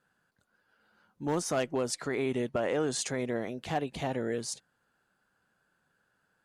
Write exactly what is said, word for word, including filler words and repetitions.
Mosaic was created by illustrator and caricaturist